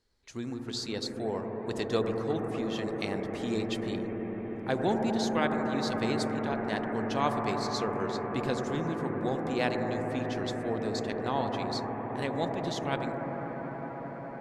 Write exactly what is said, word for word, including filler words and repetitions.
Dreamweaver C S four with Adobe ColdFusion and P H P. I won't be describing the use of A S P dot net or Java-based servers because Dreamweaver won't be adding new features for those technologies, and I won't be describing